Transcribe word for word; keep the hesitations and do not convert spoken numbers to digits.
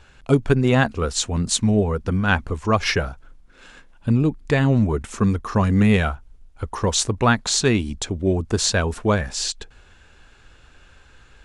Open the atlas once more at the map of Russia and look downward from the Crimea across the Black Sea toward the southwest.